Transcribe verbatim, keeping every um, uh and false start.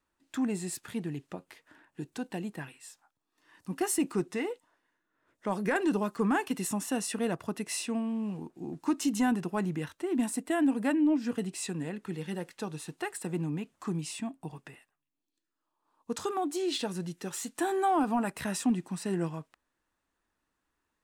tous les esprits de l'époque, le totalitarisme. Donc à ses côtés, l'organe de droit commun qui était censé assurer la protection au quotidien des droits et libertés, eh bien, c'était un organe non juridictionnel que les rédacteurs de ce texte avaient nommé Commission européenne. Autrement dit, chers auditeurs, c'est un an avant la création du Conseil de l'Europe